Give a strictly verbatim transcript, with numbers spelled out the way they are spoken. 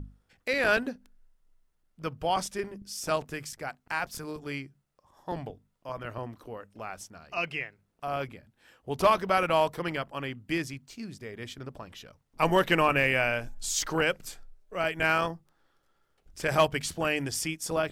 And the Boston Celtics got absolutely humbled on their home court last night. Again. Again. We'll talk about it all coming up on a busy Tuesday edition of The Plank Show. I'm working on a uh, script right now to help explain the seat selection.